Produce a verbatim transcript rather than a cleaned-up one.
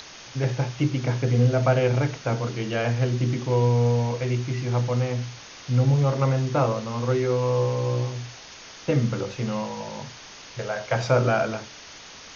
de estas típicas que tienen la pared recta, porque ya es el típico edificio japonés, no muy ornamentado, no rollo templo, sino que la casa, la, la